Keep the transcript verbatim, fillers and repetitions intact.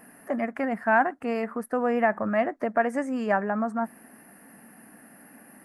Tener que dejar, que justo voy a ir a comer. ¿Te parece si hablamos más?